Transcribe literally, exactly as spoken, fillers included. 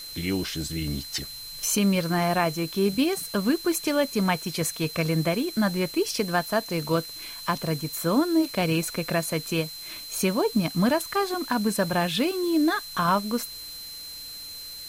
И уж извините. Всемирное радио кей би эс выпустило тематические календари на две тысячи двадцатый год о традиционной корейской красоте. Сегодня мы расскажем об изображении на август.